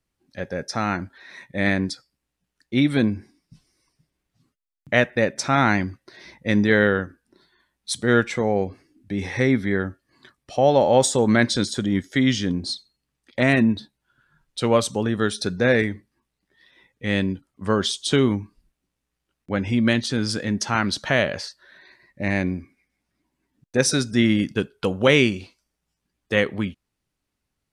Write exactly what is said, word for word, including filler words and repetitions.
at that time. And even at that time in their spiritual behavior, Paul also mentions to the Ephesians and to us believers today in verse two, when he mentions in times past. And this is the, the, the way that we